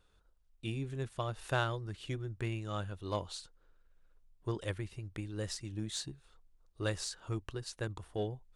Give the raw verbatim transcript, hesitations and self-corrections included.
Even if I found the human being I have lost, will everything be less elusive, less hopeless than before?